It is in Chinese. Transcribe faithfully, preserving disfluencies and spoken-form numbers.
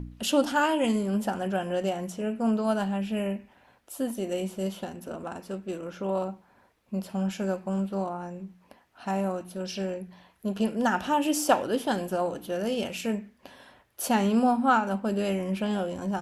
受他人影响的转折点，其实更多的还是自己的一些选择吧。就比如说你从事的工作啊，还有就是你平哪怕是小的选择，我觉得也是潜移默化的会对人生有影响。